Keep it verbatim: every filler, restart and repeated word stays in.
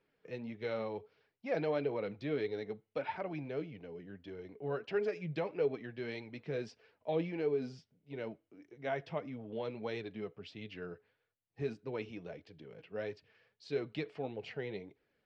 And you go, "Yeah, no, I know what I'm doing." And they go, "But how do we know you know what you're doing?" Or it turns out you don't know what you're doing because all you know is, you know, a guy taught you one way to do a procedure, his the way he liked to do it, right? So get formal training.